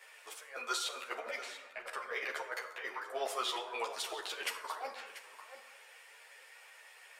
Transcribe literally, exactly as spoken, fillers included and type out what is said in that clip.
The fan this Sunday morning after eight o'clock update. Rick Wolf is along with the Sports Edge program.